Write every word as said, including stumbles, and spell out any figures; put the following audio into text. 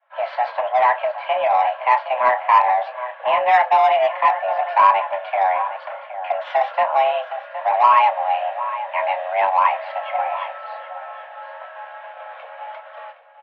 These systems are continually testing our cutters and their ability to cut these exotic materials consistently, reliably, and in real-life situations.